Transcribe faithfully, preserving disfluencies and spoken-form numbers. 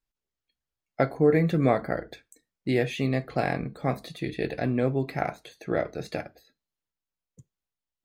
According to Marquardt, the Ashina clan constituted a noble caste throughout the steppes.